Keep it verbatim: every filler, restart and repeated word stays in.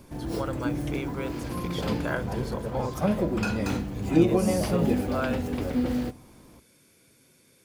It's one of my favorite fictional characters of all time. He is so fly.